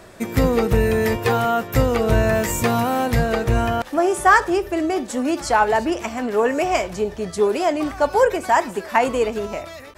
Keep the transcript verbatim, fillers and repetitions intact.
वहीं साथ ही फिल्म में जूही चावला भी अहम रोल में है, जिनकी जोड़ी अनिल कपूर के साथ दिखाई दे रही है।